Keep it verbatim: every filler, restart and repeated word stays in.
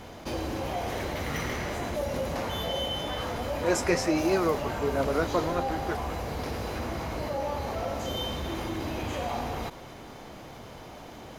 Es que sí, bro, porque la verdad cuando una película...